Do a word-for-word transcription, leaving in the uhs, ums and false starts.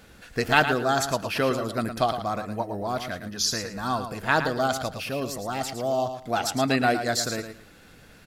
They've had their last couple shows. I was going to talk about it in what we're watching. I can just say it now. They've had their last couple shows. The last Raw, last Monday night, yesterday.